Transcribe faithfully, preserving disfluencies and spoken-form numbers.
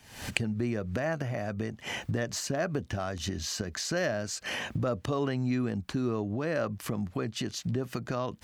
can be a bad habit that sabotages success by pulling you into a web from which it's difficult